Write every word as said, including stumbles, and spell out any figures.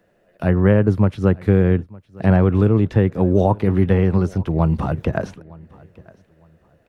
I read as much as I could, and I would literally take a walk every day and listen to one podcast.